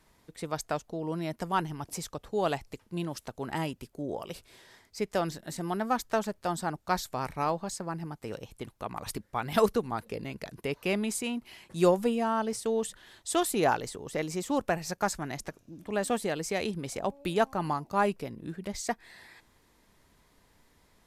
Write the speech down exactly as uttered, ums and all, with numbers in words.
Yksi vastaus kuuluu niin, että vanhemmat siskot huolehti minusta, kun äiti kuoli. Sitten on semmoinen vastaus, että on saanut kasvaa rauhassa. Vanhemmat ei ole ehtinyt kamalasti paneutumaan kenenkään tekemisiin. Joviaalisuus, sosiaalisuus. Eli siis suurperheessä kasvaneesta tulee sosiaalisia ihmisiä, oppii jakamaan kaiken yhdessä.